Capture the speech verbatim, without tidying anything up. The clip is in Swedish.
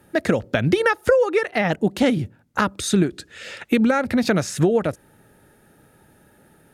med kroppen. Dina frågor är okej. Absolut. Ibland kan det kännas svårt att